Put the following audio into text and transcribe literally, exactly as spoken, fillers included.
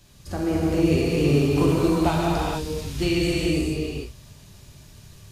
Justamente eh, con un impacto desde